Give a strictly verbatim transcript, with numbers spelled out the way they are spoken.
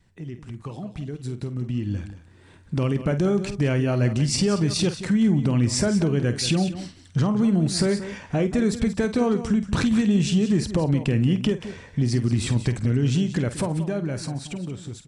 et les plus grands pilotes automobiles. Dans les paddocks, derrière la glissière des circuits ou dans les salles de rédaction, Jean-Louis Moncey a été le spectateur le plus privilégié des sports mécaniques. Les évolutions technologiques, la formidable ascension de ce sport.